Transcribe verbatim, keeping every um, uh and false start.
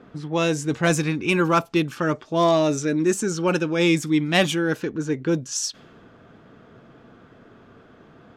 Was the president interrupted for applause, and this is one of the ways we measure if it was a good speech.